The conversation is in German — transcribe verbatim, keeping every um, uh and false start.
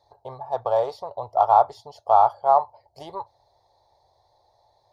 im hebräischen und arabischen Sprachraum blieben